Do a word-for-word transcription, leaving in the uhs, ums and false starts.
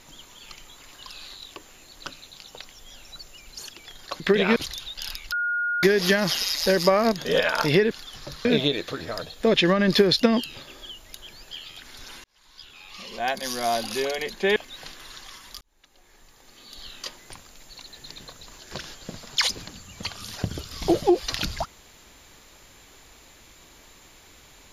Pretty yeah. good. Good, John. There, Bob. Yeah. You hit it? Good. You hit it pretty hard. Thought you run into a stump. Lightning rod doing it too. Ooh, ooh.